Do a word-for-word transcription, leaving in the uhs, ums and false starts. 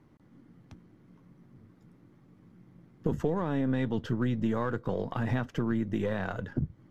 Before I am able to read the article, I have to read the ad.